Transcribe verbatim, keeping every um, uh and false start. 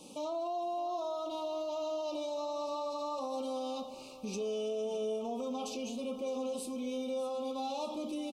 Je m'en veux marcher, je ne perds le soulier de ma petite.